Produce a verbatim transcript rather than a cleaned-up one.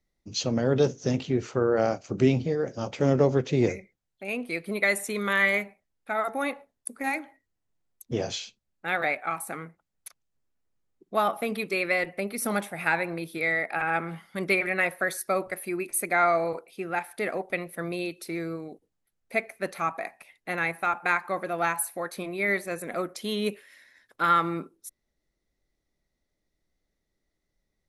So Meredith, thank you for uh, for being here, and I'll turn it over to you. Thank you. Can you guys see my PowerPoint? Okay. Yes. All right. Awesome. Well, thank you, David. Thank you so much for having me here. Um, when David and I first spoke a few weeks ago, he left it open for me to pick the topic. And I thought back over the last fourteen years as an O T, um,